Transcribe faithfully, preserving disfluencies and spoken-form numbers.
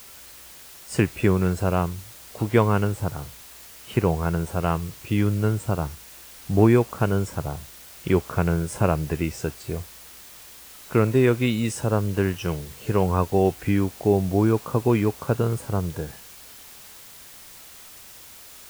슬피 우는 사람, 구경하는 사람, 희롱하는 사람, 비웃는 사람, 모욕하는 사람, 욕하는 사람들이 있었지요. 그런데 여기 이 사람들 중 희롱하고 비웃고 모욕하고 욕하던 사람들,